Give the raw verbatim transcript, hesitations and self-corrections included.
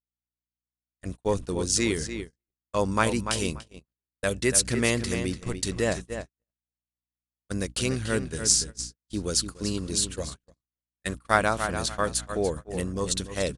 And quoth the Wazir, O mighty king, thou didst command him be put to death. When the king heard this, he was clean distraught, and cried out from his heart's core and in most of head,